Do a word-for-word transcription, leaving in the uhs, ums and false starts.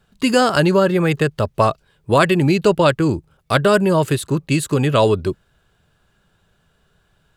పూర్తిగా అనివార్యమైతే తప్ప వాటిని మీతోపాటు అటార్నీ ఆఫీసుకు తీసుకొని రావొద్దు.